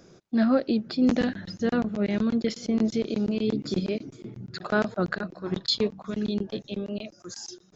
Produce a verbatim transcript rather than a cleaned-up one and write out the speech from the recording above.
naho iby'inda zavuyemo njye sinzi imwe y'igihe twavaga ku rukiko n'indi imwe gusa